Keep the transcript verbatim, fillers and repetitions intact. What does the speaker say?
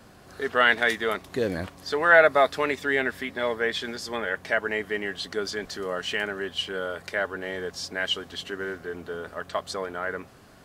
Hey Brian, how you doing? Good, man. So we're at about twenty-three hundred feet in elevation. This is one of our Cabernet vineyards that goes into our Shannon Ridge uh, Cabernet that's nationally distributed and uh, our top selling item.